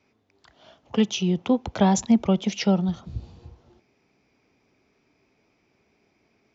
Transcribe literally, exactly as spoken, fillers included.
включи ютуб красные против черных